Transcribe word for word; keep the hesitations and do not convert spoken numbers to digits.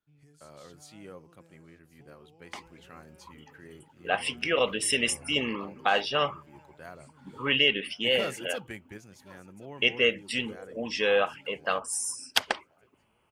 uh, or the C E O of a company we interviewed that was basically trying to create. La figure de Célestine Pageant, brûlée de fièvre, était d'une rougeur intense.